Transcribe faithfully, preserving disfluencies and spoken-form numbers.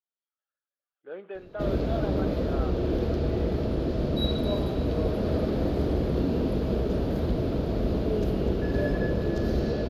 Lo he intentado de toda la manera.